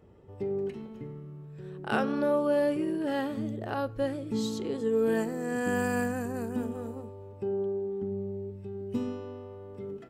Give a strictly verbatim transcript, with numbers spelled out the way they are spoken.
I know where you at, I bet she's around.